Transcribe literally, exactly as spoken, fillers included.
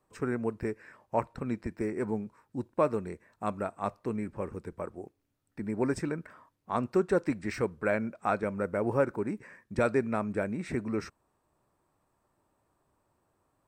বছরের মধ্যে অর্থনীতিতে এবং উৎপাদনে আমরা আত্মনির্ভর হতে পারব। তিনি বলেছিলেন, আন্তর্জাতিক যেসব ব্র্যান্ড আজ আমরা ব্যবহার করি, যাদের নাম জানি, সেগুলো